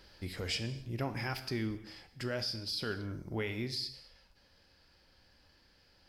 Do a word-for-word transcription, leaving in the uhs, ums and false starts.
cushion. You don't have to dress in certain ways.